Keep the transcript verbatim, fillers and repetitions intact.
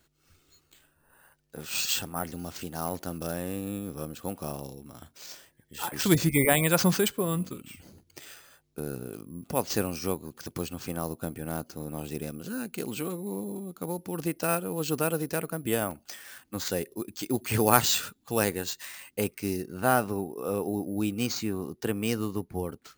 Chamar-lhe uma final também, vamos com calma. Ah, se o Benfica ganha já são seis pontos. Uh, pode ser um jogo que depois no final do campeonato nós diremos ah, aquele jogo acabou por ditar ou ajudar a ditar o campeão. Não sei, o que, o que eu acho, colegas, é que dado uh, o, o início tremido do Porto